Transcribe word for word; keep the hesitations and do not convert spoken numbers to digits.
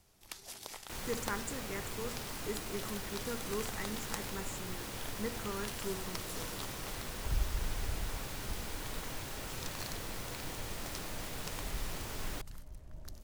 Für Tante Gertrud ist ihr Computer bloß eine Schreibmaschine mit Korrekturfunktion.